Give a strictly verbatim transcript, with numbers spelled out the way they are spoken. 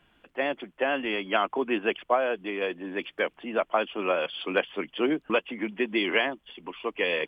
Tant, tout le temps, les, il y a encore des experts, des, des expertises à faire sur la, sur la structure. Pour la sécurité des gens, c'est pour ça que